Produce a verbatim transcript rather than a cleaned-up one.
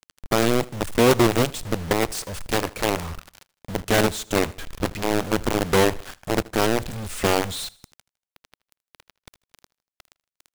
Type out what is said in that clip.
Before they reached the baths of Caracalla, the carriage stopped. It lay a little above, with a current in France.